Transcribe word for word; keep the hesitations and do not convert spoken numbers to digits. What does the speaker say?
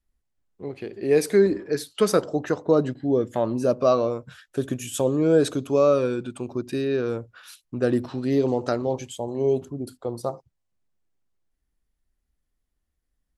Ok. Et est-ce que est-ce, toi, ça te procure quoi, du coup, euh, enfin, mis à part euh, le fait que tu te sens mieux, est-ce que toi, euh, de ton côté, euh, d'aller courir mentalement, tu te sens mieux et tout, des trucs comme ça?